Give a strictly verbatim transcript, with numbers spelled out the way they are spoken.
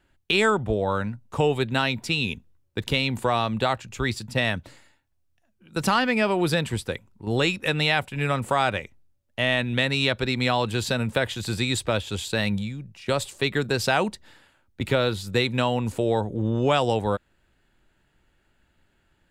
airborne COVID nineteen that came from Doctor Theresa Tam. The timing of it was interesting. Late in the afternoon on Friday, and many epidemiologists and infectious disease specialists saying, you just figured this out? Because they've known for well over